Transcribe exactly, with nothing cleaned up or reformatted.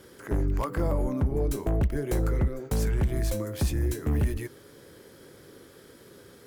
Пока он воду перекрыл, слились мы все в един.